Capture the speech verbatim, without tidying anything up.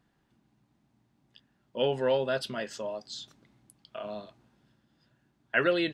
overall, that's my thoughts. Uh, I really